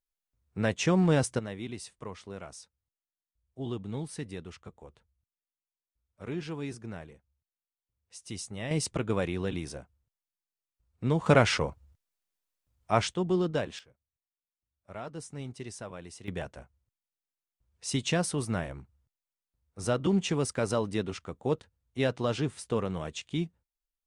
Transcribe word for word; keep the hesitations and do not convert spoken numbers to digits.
На чем мы остановились в прошлый раз? Улыбнулся дедушка-кот. Рыжего изгнали. Стесняясь, проговорила Лиза. Ну хорошо. А что было дальше? Радостно интересовались ребята. Сейчас узнаем. Задумчиво сказал дедушка-кот и, отложив в сторону очки,